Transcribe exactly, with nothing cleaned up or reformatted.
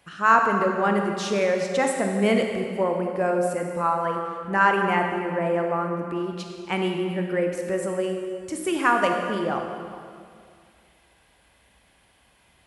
Hop into one of the chairs just a minute before we go, said Polly, nodding at the array along the beach and eating her grapes busily, to see how they feel.